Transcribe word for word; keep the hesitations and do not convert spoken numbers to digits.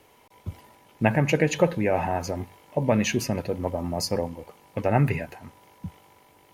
Nekem csak egy skatulya a házam, abban is huszonötöd magammal szorongok, oda nem vihetem!